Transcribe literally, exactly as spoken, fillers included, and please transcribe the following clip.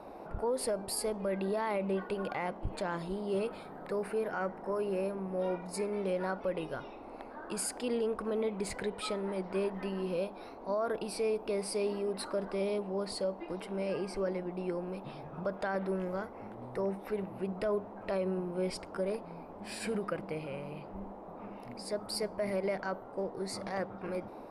आपको सबसे बढ़िया एडिटिंग ऐप चाहिए तो फिर आपको ये मोबजिन लेना पड़ेगा। इसकी लिंक मैंने डिस्क्रिप्शन में दे दी है और इसे कैसे यूज़ करते हैं वो सब कुछ मैं इस वाले वीडियो में बता दूंगा। तो फिर विदाउट टाइम वेस्ट करे शुरू करते हैं। सबसे पहले आपको उस ऐप में